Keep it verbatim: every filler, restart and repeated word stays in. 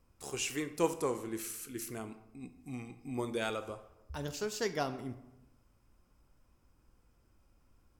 חושבים טוב טוב לפ, לפני המונדיאל הבא. אני חושב שגם אם